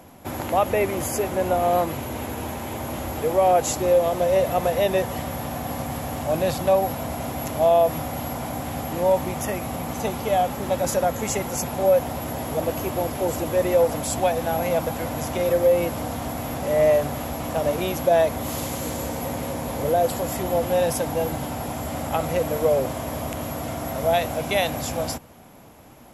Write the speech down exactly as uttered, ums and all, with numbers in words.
My baby's sitting in the um, garage still. I'm gonna I'm gonna end it on this note. Um, you all be take take care. Like I said, I appreciate the support. I'm gonna keep on posting videos. I'm sweating out here. I'm gonna drink this Gatorade and kind of ease back, relax for a few more minutes, and then I'm hitting the road. All right. Again, just want to